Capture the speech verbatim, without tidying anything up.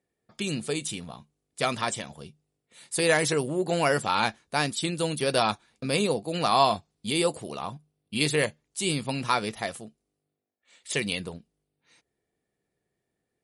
并非秦王，将他遣回。虽然是无功而返，但钦宗觉得没有功劳也有苦劳，于是晋封他为太傅。是年冬，